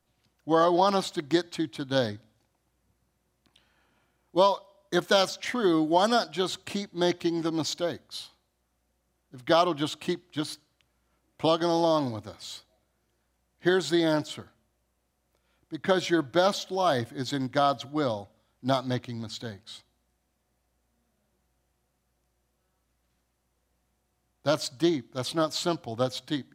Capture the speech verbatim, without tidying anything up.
where I want us to get to today. Well, if that's true, why not just keep making the mistakes? If God will just keep just plugging along with us. Here's the answer. Because your best life is in God's will, not making mistakes. That's deep. That's not simple. That's deep.